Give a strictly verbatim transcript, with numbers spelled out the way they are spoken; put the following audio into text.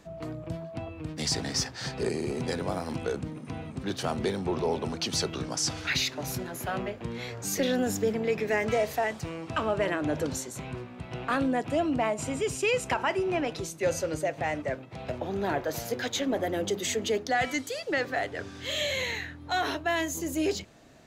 Neyse neyse. Ee, Neriman Hanım, e, lütfen benim burada olduğumu kimse duymasın. Aşk olsun Hasan Bey. Sırrınız benimle güvende efendim. Ama ben anladım sizi. Anladım ben sizi. Siz kafa dinlemek istiyorsunuz efendim. Onlar da sizi kaçırmadan önce düşüneceklerdi değil mi efendim? Ah ben sizi hiç